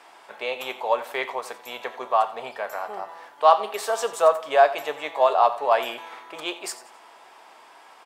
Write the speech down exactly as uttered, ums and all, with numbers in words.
हैं कि ये कॉल फेक हो सकती है जब कोई बात नहीं कर रहा था। तो आपने किस तरह से ऑब्जर्व किया कि जब ये कॉल आपको आई कि ये इस